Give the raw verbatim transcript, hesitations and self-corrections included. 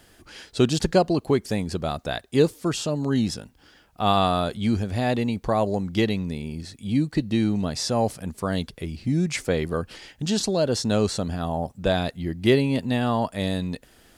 So just a couple of quick things about that. If for some reason uh, you have had any problem getting these, you could do myself and Frank a huge favor and just let us know somehow that you're getting it now, and